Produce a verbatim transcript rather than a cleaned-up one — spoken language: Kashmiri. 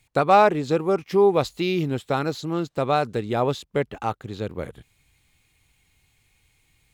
توا ریزرویر چھُ وسطی ہندوستانَس منٛز توا دٔریاوَس پٮ۪ٹھ اکھ ریزرویر۔